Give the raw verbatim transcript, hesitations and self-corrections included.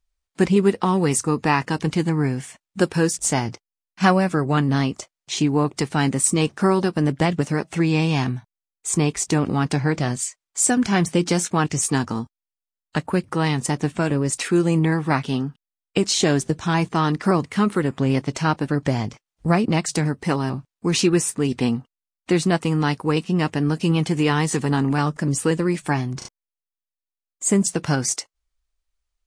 But he would always go back up into the roof, the post said. However, one night, she woke to find the snake curled up in the bed with her at three a m Snakes don't want to hurt us, sometimes they just want to snuggle. A quick glance at the photo is truly nerve-wracking. It shows the python curled comfortably at the top of her bed, right next to her pillow, where she was sleeping. There's nothing like waking up and looking into the eyes of an unwelcome slithery friend. Since the post